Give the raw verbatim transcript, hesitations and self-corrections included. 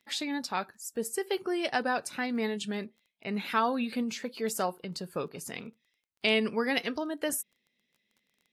actually going to talk specifically about time management and how you can trick yourself into focusing. And we're going to implement this